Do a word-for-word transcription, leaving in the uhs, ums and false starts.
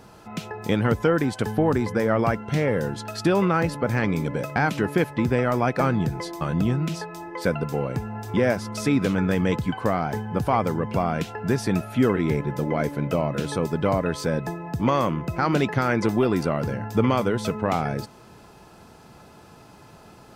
In her thirties to forties, they are like pears, still nice but hanging a bit. After fifty, they are like onions. Onions? Said the boy. Yes, see them and they make you cry, the father replied. This infuriated the wife and daughter, so the daughter said, Mom, how many kinds of willies are there? The mother, surprised,